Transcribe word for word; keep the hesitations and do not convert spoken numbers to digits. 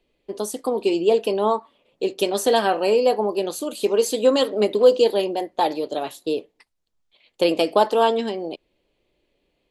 Entonces como que hoy día el que no, el que no se las arregla como que no surge. Por eso yo me, me tuve que reinventar. Yo trabajé treinta y cuatro años en